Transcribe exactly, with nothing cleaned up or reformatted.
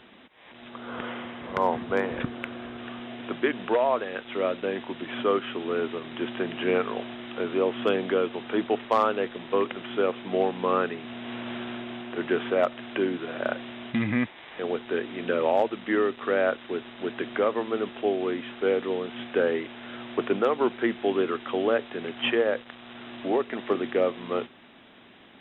Oh, man. The big broad answer, I think, would be socialism, just in general. As the old saying goes, when people find they can vote themselves more money, they're just apt to do that. Mm-hmm. And with the, you know, all the bureaucrats, with, with the government employees, federal and state, with the number of people that are collecting a check, working for the government,